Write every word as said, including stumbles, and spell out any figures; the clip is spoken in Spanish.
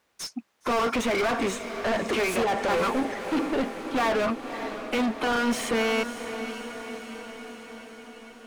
todo que sea gratis, uh, que oiga todo. Claro, entonces